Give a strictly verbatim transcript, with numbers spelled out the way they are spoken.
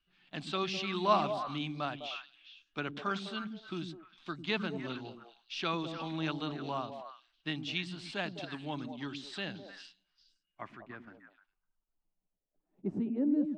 and so she loves me much. But a person who's forgiven little shows only a little love. Then Jesus said to the woman, your sins are forgiven. You see, in this